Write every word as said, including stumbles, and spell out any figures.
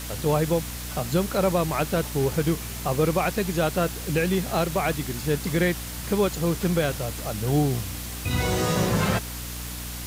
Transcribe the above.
ተዋሂቦም ኣብዞም ቀረባ መዓልታት ክውሕዱ ኣብ ኣርባዕተ ግዛታት ልዕሊ ኣርባዓ ዲግሪ ሴንቲግሬድ ክበጽሑ ትንበያታት ኣለዉ